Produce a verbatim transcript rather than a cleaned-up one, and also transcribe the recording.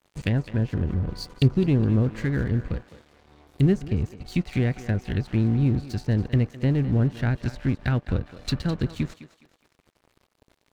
advanced measurement modes, including a remote trigger input. In this case, the Q three X sensor is being used to send an extended one-shot discrete output to tell the Q